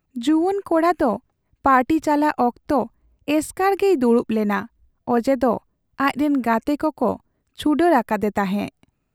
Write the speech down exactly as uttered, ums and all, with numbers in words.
ᱡᱩᱣᱟᱹᱱ ᱠᱚᱲᱟ ᱫᱚ ᱯᱟᱨᱴᱤ ᱪᱟᱞᱟᱜ ᱚᱠᱛᱚ ᱮᱥᱠᱟᱨ ᱜᱮᱭ ᱫᱩᱲᱩᱵ ᱞᱮᱱᱟ ᱚᱡᱮᱫᱚ ᱟᱡᱨᱮᱱ ᱜᱟᱛᱮ ᱠᱚᱠᱚ ᱪᱷᱩᱰᱟᱹᱨ ᱟᱠᱟᱫᱮ ᱛᱟᱦᱮᱸ ᱾